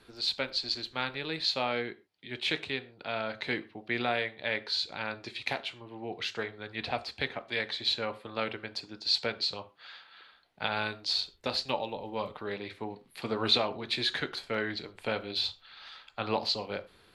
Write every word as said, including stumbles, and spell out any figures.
the dispensers is manually, so your chicken uh, coop will be laying eggs, and if you catch them with a water stream, then you'd have to pick up the eggs yourself and load them into the dispenser. And that's not a lot of work really for, for the result, which is cooked food and feathers and lots of it.